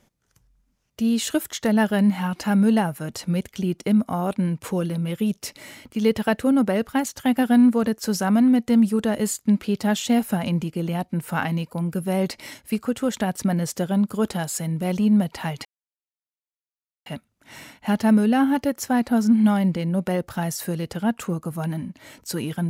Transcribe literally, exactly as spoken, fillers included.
Die Schriftstellerin Herta Müller wird Mitglied im Orden Pour le Mérite. Die Literaturnobelpreisträgerin wurde zusammen mit dem Judaisten Peter Schäfer in die Gelehrtenvereinigung gewählt, wie Kulturstaatsministerin Grütters in Berlin mitteilte. Herta Müller hatte zweitausendneun den Nobelpreis für Literatur gewonnen. Zu ihren